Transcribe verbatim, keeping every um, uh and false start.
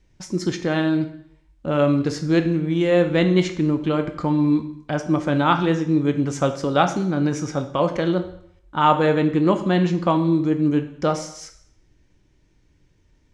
zu stellen. Ähm, das würden wir, wenn nicht genug Leute kommen, erstmal vernachlässigen, würden das halt so lassen, dann ist es halt Baustelle. Aber wenn genug Menschen kommen, würden wir das